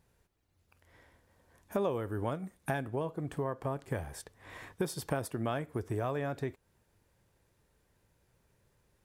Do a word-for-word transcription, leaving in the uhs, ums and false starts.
Hello everyone, and welcome to our podcast. This is Pastor Mike with the Aliante